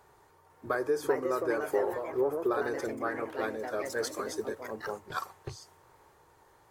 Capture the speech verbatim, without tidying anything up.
By this formula, By this formula therefore, dwarf planet and minor planet are best considered compound nouns.